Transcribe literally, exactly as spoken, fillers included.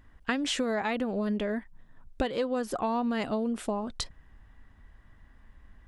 I'm sure I don't wonder, but it was all my own fault.